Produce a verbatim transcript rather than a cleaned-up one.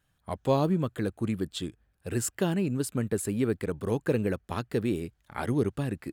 அப்பாவி மக்கள குறிவச்சு ரிஸ்கான இன்வெஸ்ட்மெண்ட்ட செய்ய வைக்கிற புரோக்கருங்கள பாக்கவே அருவருப்பா இருக்கு.